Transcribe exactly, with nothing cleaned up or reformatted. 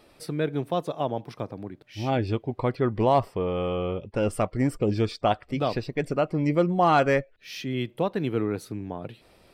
să merg în față, a, m-am pușcat, am murit. Ah, jocul Caught Your Bluff uh, s-a prins că îl joci tactic, da. Și așa că ți-a dat un nivel mare. Și toate nivelurile sunt mari.